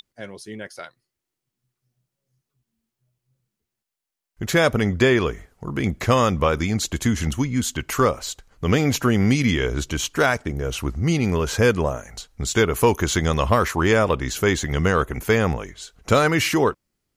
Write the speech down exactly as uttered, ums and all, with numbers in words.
and we'll see you next time. It's happening daily. We're being conned by the institutions we used to trust. The mainstream media is distracting us with meaningless headlines instead of focusing on the harsh realities facing American families. Time is short.